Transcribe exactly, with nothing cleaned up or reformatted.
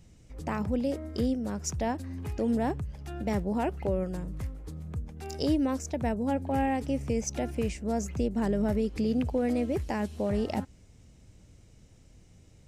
তাহলে এই মাস্কটা তোমরা ব্যবহার করো না। এই মাস্কটা ব্যবহার করার আগে ফেসটা ফেস ওয়াশ দিয়ে ভালোভাবে ক্লিন করে নেবে, তারপরেই